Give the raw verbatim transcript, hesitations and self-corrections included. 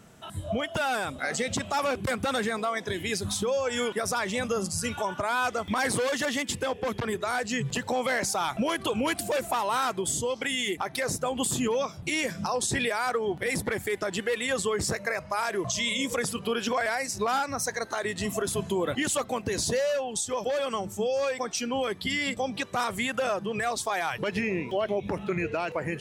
Muita... A gente estava tentando agendar uma entrevista com o senhor e, e as agendas desencontradas, mas hoje a gente tem a oportunidade de conversar. Muito, muito foi falado sobre a questão do senhor ir auxiliar o ex-prefeito Adibelias, hoje secretário de Infraestrutura de Goiás, lá na Secretaria de Infraestrutura. Isso aconteceu? O senhor foi ou não foi? Continua aqui? Como que tá a vida do Nelson Fayad? Badinho, ótima oportunidade para a gente